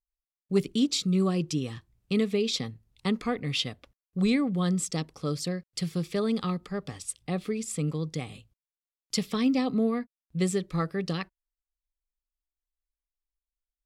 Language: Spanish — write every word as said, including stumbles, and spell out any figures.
With each new idea, innovation, and partnership, we're one step closer to fulfilling our purpose every single day. To find out more, visit Parker dot com.